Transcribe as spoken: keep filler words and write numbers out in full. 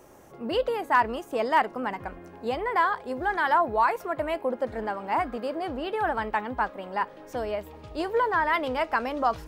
B T S armies எல்லாருக்கும் வணக்கம். என்னடா இவ்ளோ நாளா வாய்ஸ் மட்டுமே கொடுத்துட்டு இருந்தவங்க திடீர்னு வீடியோல வந்துட்டாங்கன்னு பாக்குறீங்களா? சோ எஸ், இவ்ளோ நாளா நீங்க கமெண்ட் பாக்ஸ்